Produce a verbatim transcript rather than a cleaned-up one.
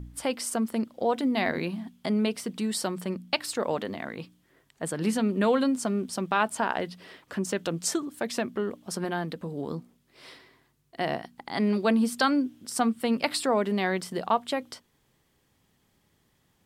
takes something ordinary and makes it do something extraordinary. Altså ligesom Nolan, som, som bare tager et koncept om tid, for eksempel, og så vender han det på hovedet. Uh, and when he's done something extraordinary to the object,